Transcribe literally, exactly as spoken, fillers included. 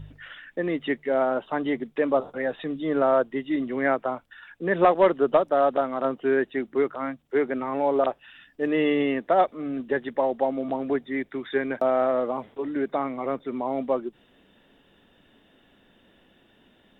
Any chick Sanjay Temba Simjila, Digi Juniata, Nilawar the Data, Dangaran, Chick Burkan, Burgananola, any Jajipao Bamu Mambuji to send Ransulu Tang around to Mount Bag.